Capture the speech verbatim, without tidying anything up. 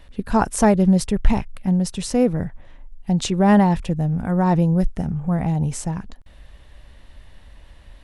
She caught sight of Mister Peck and Mister Saver, and she ran after them, arriving with them where Annie sat.